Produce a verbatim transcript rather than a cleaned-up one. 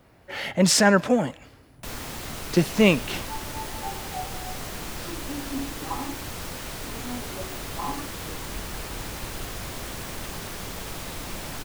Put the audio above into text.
And center point, to think